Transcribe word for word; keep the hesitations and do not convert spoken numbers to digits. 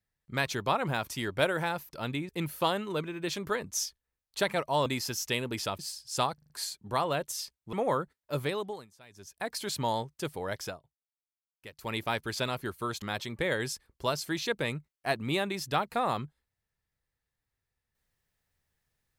Match your bottom half to your better half undies in fun, limited edition prints. Check out all of these sustainably soft socks, bralettes, more, available in sizes extra small to four X L. Get twenty-five percent off your first matching pairs, plus free shipping at MeUndies dot com.